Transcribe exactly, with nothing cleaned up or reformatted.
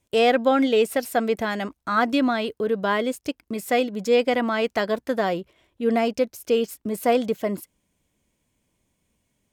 airborne laser സംവിധാനം ആദ്യമായി ഒരു ബാലിസ്റ്റിക് മിസൈൽ വിജയകരമായി തകർത്തതായി യുണൈറ്റഡ് സ്റ്റേറ്റ്സ് മിസൈൽ ഡിഫൻസ്